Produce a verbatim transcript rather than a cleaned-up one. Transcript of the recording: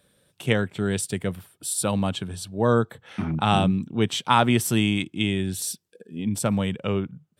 characteristic of so much of his work, mm-hmm. um, which obviously is in some way owed